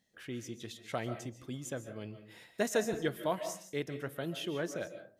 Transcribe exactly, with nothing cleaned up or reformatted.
crazy just trying to please everyone. This isn't your first Edinburgh Fringe show, is it?